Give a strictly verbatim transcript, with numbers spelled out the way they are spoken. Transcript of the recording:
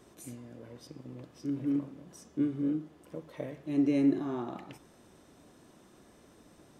Yeah, life moments. Mm-hmm. Life moments. Mm-hmm. Okay. And then uh,